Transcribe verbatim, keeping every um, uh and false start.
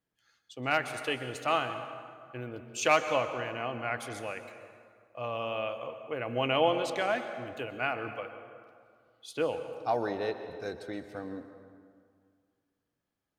So Max was taking his time, and then the shot clock ran out, and Max was like, uh, wait, I'm one oh on this guy? I mean, it didn't matter, but still. I'll read it, the tweet from